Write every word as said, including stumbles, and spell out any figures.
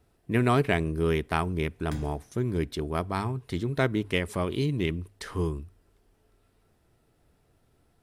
Nếu nói rằng người tạo nghiệp là một với người chịu quả báo, thì chúng ta bị kẹt vào ý niệm thường.